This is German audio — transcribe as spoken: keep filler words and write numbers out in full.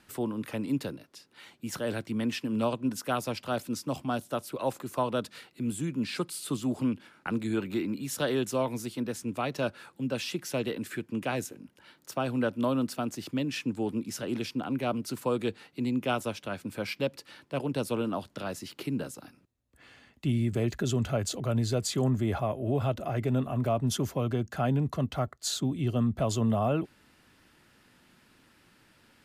und kein Internet. Israel hat die Menschen im Norden des Gazastreifens nochmals dazu aufgefordert, im Süden Schutz zu suchen. Angehörige in Israel sorgen sich indessen weiter um das Schicksal der entführten Geiseln. zweihundertneunundzwanzig Menschen wurden israelischen Angaben zufolge in den Gazastreifen verschleppt. Darunter sollen auch dreißig Kinder sein. Die Weltgesundheitsorganisation W H O hat eigenen Angaben zufolge keinen Kontakt zu ihrem Personal